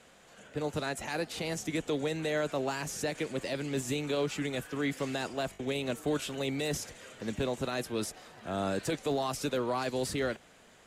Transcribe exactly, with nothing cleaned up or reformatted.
Pendleton Knights had a chance to get the win there at the last second with Evan Mazingo shooting a three from that left wing. Unfortunately missed. And then Pendleton Knights was, uh, took the loss to their rivals here at